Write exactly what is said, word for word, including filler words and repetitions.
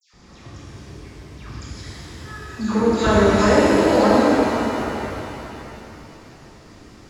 Группа эл пэ